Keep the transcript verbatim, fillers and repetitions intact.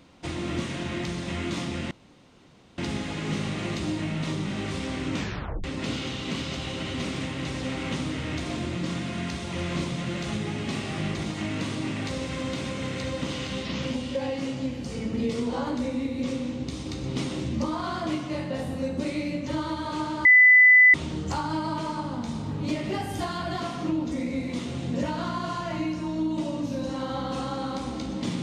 Маленька безлипина, а яка сада круги, рай нужна.